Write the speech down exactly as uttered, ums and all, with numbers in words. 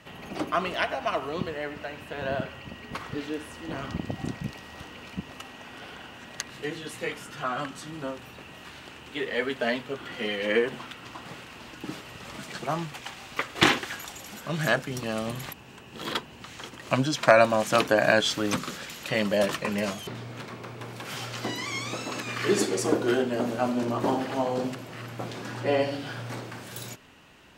I mean, I got my room and everything set up. It's just, you know, it just takes time to, you know, get everything prepared. But I'm, I'm happy now. I'm just proud of myself that Ashley came back, and now it just feels so good now that I'm in my own home. And